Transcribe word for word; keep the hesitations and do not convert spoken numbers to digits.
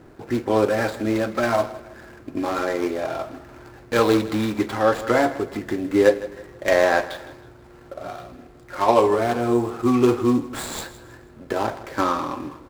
People had asked me about my uh, L E D guitar strap, which you can get at um, Colorado Hula Hoops dot com.